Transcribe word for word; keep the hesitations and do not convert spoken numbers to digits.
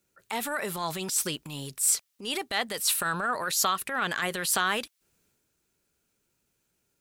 ever-evolving sleep needs. Need a bed that's firmer or softer on either side?